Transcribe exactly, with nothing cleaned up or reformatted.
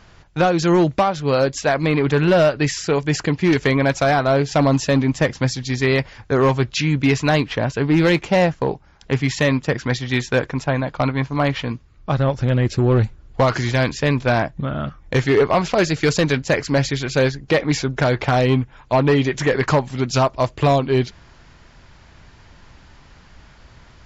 those are all buzzwords that mean it would alert this sort of this computer thing, and I'd say, hello, someone's sending text messages here that are of a dubious nature. So be very careful if you send text messages that contain that kind of information. I don't think I need to worry. Why? Because you don't send that. No. If you, if, I suppose if you're sending a text message that says, get me some cocaine, I need it to get the confidence up, I've planted